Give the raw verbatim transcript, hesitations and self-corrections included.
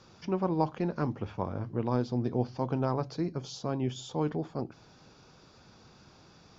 The function of a lock-in amplifier relies on the orthogonality of sinusoidal functions.